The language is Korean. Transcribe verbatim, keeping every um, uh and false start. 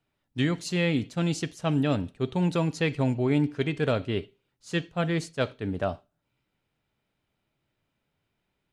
뉴욕시의 이천이십삼 년 교통정체 경보인 그리드락이 십팔 일 시작됩니다.